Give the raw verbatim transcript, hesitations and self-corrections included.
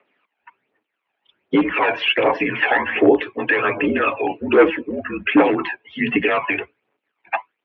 Jedenfalls starb sie in Frankfurt und der Rabbiner Rudolf Ruben Plaut hielt die Grabrede.